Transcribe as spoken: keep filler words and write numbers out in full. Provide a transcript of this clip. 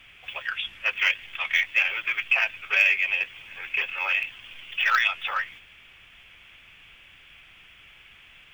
flickers. That's right. Okay. Yeah, it was, it was cast in the bag, and it, it was getting away. Carry on, sorry.